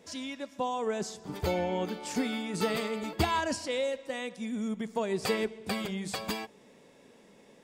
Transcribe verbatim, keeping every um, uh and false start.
See the forest before the trees, and you gotta say thank you before you say please.